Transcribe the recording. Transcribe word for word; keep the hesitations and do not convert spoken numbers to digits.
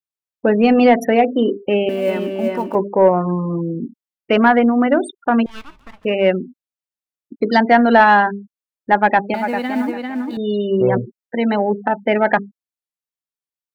Pues bien, mira, estoy aquí eh, un poco con tema de números familiares, porque estoy planteando la, las vacaciones de verano, de verano y Sí. siempre me gusta hacer vacaciones